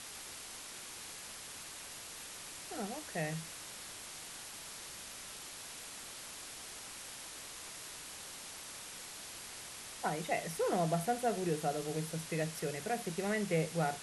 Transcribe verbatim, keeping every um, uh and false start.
Ah, ok. Vai, cioè, sono abbastanza curiosa dopo questa spiegazione, però effettivamente, guarda.